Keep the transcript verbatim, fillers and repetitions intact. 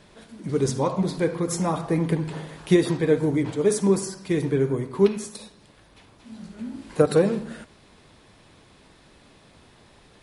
Über das Wort müssen wir kurz nachdenken. Kirchenpädagogik im Tourismus, Kirchenpädagogik Kunst. Da drin.